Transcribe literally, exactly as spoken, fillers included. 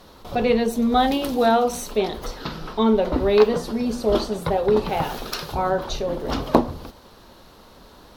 but it is money well spent on the greatest resources that we have, our children.